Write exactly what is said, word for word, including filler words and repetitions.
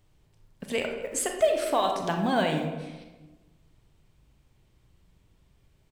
Eu falei, você tem foto da mãe?